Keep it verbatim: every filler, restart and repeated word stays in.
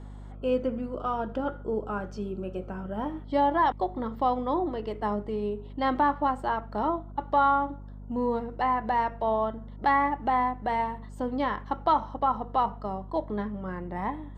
a w r dot org ไม่เกี่ยวระยอรับกุกหนังฟองโน้ไม่เกี่ยวตีนำบ้าฟาสอับก็อปองมัวบาบาปอนบาบาบาสัญญาฮับปอฮับปอฮับปอก็กุกนางมันระ